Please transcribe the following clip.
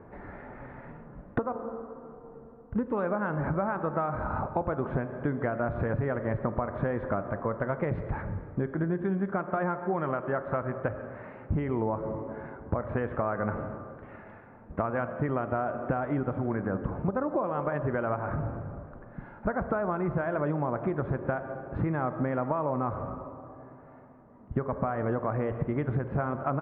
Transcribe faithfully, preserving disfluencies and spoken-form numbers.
Tota, nyt tulee vähän, vähän tota opetuksen tynkää tässä ja sen jälkeen sitten on Park seitsemän, että koittakaa kestää. Nyt, nyt, nyt, nyt kannattaa ihan kuunnella, että jaksaa sitten hillua Park seitsemän aikana. Tää on sillä tää, tää ilta suunniteltu. Mutta rukoillaanpa ensin vielä vähän. Rakas taivaan Isä, elävä Jumala, kiitos, että sinä olet meillä valona joka päivä, joka hetki. Kiitos, että sä